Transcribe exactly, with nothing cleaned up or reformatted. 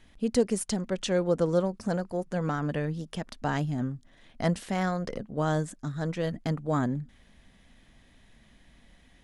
He took his temperature with a little clinical thermometer he kept by him and found it was one hundred and one.